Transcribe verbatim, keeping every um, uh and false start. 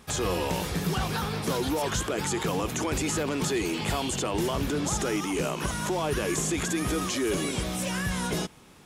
Tour. The rock spectacle of twenty seventeen comes to London Stadium, Friday sixteenth of June.